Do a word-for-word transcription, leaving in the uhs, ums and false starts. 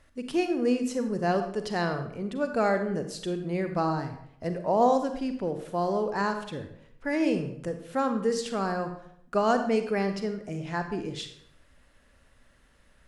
The king leads him without the town into a garden that stood nearby, and all the people follow after, praying that from this trial God may grant him a happy issue.